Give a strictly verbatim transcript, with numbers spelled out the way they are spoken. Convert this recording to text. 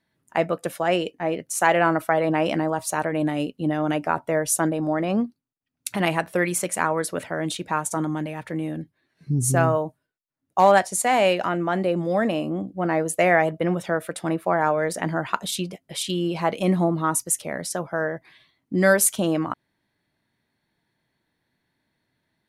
I booked a flight. I decided on a Friday night and I left Saturday night, you know, and I got there Sunday morning and I had thirty-six hours with her and she passed on a Monday afternoon. Mm-hmm. So all that to say, on Monday morning when I was there, I had been with her for twenty-four hours and her she she had in-home hospice care. So her nurse came